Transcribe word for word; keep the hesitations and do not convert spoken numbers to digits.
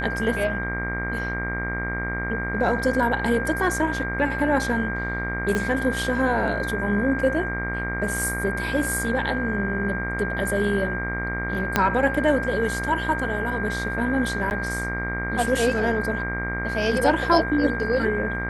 هتلف بقى وبتطلع بقى. هي بتطلع صراحة شكلها حلو عشان يعني خلف وشها صغنون كده، بس تحسي بقى ان بتبقى زي يعني كعبرة كده، وتلاقي وش طرحة طالع لها وش، فاهمة؟ مش العكس، مش وش طالع له حرفيا. طرحة، دي تخيلي بقى طرحة الطبقتين وفي وش دول صغير.